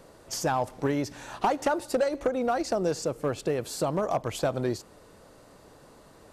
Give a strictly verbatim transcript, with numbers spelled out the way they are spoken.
south breeze. High temps today pretty nice on this uh, first day of summer, upper seventies.